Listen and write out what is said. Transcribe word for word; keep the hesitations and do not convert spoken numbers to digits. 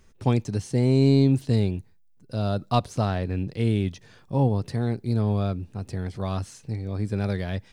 point to the same thing, uh, upside and age. Oh, well, Terrence, you know, um, not Terrence Ross. There you go. He's another guy.